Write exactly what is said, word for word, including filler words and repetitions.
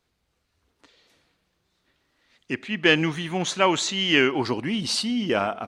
Et puis, ben, nous vivons cela aussi aujourd'hui, ici, à,